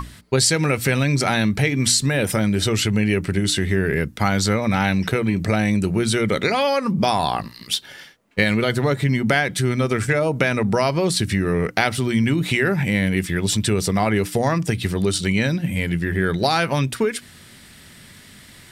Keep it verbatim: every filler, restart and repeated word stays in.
With similar feelings, I am Peyton Smith. I am the social media producer here at Paizo, and I am currently playing the Wizard Lord Barnes. And we'd like to welcome you back to another show, Band of Bravos. If you're absolutely new here, and if you're listening to us on audio form, thank you for listening in. And if you're here live on Twitch,